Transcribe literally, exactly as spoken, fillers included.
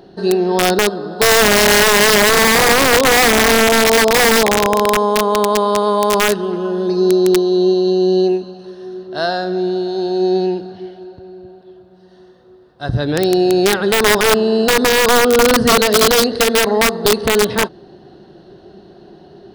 ولا الضالين آمين. أفمن يعلم أنما أنزل إليك من ربك الحق